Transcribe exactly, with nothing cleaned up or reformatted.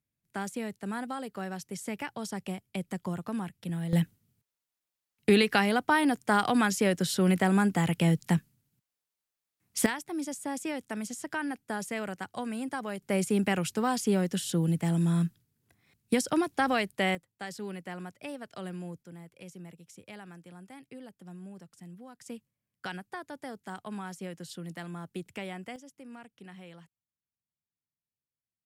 sijoittamaan valikoivasti sekä osake- että korkomarkkinoille. Yli-Kahila painottaa oman sijoitussuunnitelman tärkeyttä. Säästämisessä ja sijoittamisessa kannattaa seurata omiin tavoitteisiin perustuvaa sijoitussuunnitelmaa. Jos omat tavoitteet tai suunnitelmat eivät ole muuttuneet esimerkiksi elämäntilanteen yllättävän muutoksen vuoksi, kannattaa toteuttaa omaa sijoitussuunnitelmaa pitkäjänteisesti markkinaheilahteluun.